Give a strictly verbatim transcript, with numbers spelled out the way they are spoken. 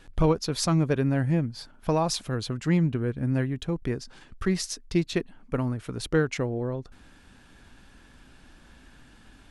Poets have sung of it in their hymns. Philosophers have dreamed of it in their utopias. Priests teach it, but only for the spiritual world.